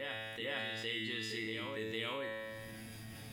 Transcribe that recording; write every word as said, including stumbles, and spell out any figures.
Yeah, yeah. They just they always they always.